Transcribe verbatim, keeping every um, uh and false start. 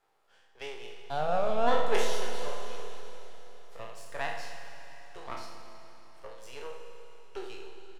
Vedi, more questions from you, from scratch to master, from zero to hero.